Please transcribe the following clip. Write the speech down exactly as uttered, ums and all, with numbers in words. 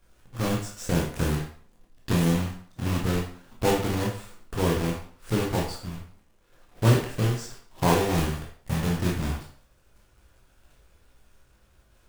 God said they, Dane, Lieber, Boldenhoff, Toivo, Filipowski, Whiteface, hollow-eyed, and indignant.